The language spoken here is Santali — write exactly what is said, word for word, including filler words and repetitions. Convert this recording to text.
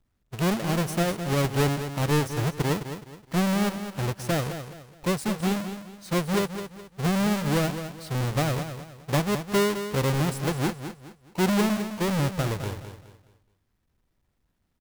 ᱜᱮᱞ ᱟᱨᱮᱥᱟᱭ ᱮᱭᱟᱭᱜᱮᱞ ᱟᱨᱮ ᱥᱟᱹᱦᱤᱛ ᱨᱮ ᱴᱤᱢᱩᱨ ᱟᱞᱮᱠᱥᱟᱭ ᱠᱚᱥᱤᱡᱤᱱ ᱥᱳᱵᱷᱤᱭᱮᱛ ᱤᱭᱩᱱᱤᱭᱚᱱ ᱨᱮᱭᱟᱜ ᱥᱚᱢᱚᱵᱟᱭ ᱵᱟᱵᱚᱫ ᱛᱮ ᱯᱚᱨᱟᱢᱚᱨᱥ ᱞᱟᱹᱜᱤᱫ ᱠᱩᱨᱤᱭᱟᱱ ᱠᱚ ᱱᱮᱣᱛᱟ ᱞᱮᱫᱮᱭᱟ।